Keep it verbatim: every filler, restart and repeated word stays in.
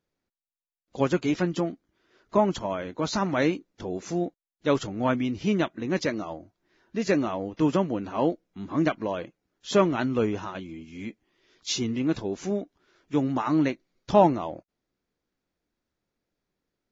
過咗幾分鐘，剛才嗰三位屠夫又從外面牽入另一隻牛，呢隻牛到咗門口唔肯入內，雙眼淚下如雨。前面嘅屠夫用猛力拖牛。